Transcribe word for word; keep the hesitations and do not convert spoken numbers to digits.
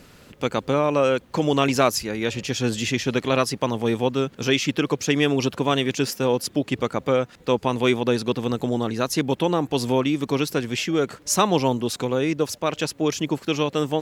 P K P, ale komunalizacja. Ja się cieszę z dzisiejszej deklaracji pana wojewody, że jeśli tylko przejmiemy użytkowanie wieczyste od spółki P K P, to pan wojewoda jest gotowy na komunalizację, bo to nam pozwoli wykorzystać wysiłek samorządu z kolei do wsparcia społeczników, którzy o ten